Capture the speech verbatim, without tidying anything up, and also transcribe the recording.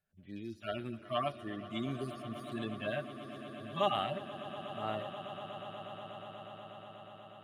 Jesus died on the cross to redeem us from sin and death, but uh,